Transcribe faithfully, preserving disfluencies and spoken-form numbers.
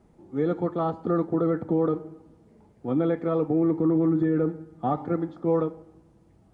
వేల కోట్ల ఆస్తులను కూడబెట్టుకోవడం, వందల ఎకరాల భూములు కొనుగోలు చేయడం, ఆక్రమించుకోవడం,